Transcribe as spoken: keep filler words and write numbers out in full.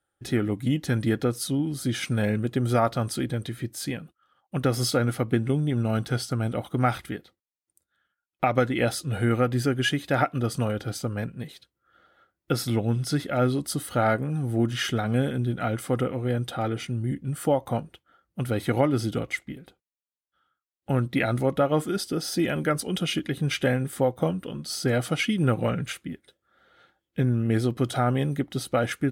Theologie tendiert dazu, sich schnell mit dem Satan zu identifizieren. Und das ist eine Verbindung, die im Neuen Testament auch gemacht wird. Aber die ersten Hörer dieser Geschichte hatten das Neue Testament nicht. Es lohnt sich also zu fragen, wo die Schlange in den altvorderorientalischen Mythen vorkommt und welche Rolle sie dort spielt. Und die Antwort darauf ist, dass sie an ganz unterschiedlichen Stellen vorkommt und sehr verschiedene Rollen spielt. In Mesopotamien gibt es beispielsweise